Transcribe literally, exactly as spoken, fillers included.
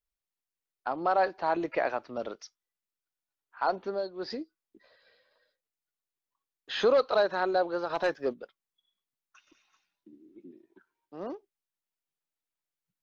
أمراج تحلك يا أخت مرت حنت مجبسي شروط رايت هلا بجزا خطاي تقبل هم